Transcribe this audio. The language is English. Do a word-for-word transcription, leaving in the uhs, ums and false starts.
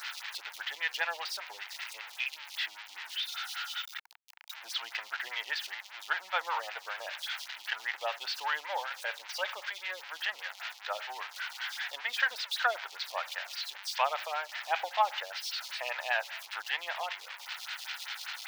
to the Virginia General Assembly in eighty-two years. This Week in Virginia History was written by Miranda Burnett. You can read about this story and more at encyclopedia virginia dot org. And be sure to subscribe to this podcast in Spotify, Apple Podcasts, and at Virginia Audio.